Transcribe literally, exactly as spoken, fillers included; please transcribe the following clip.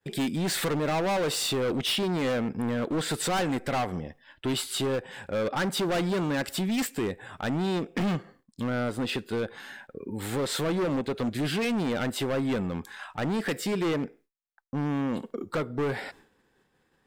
и сформировалось учение о социальной травме. То есть антивоенные активисты, они, значит, в своем вот этом движении антивоенном, они хотели как бы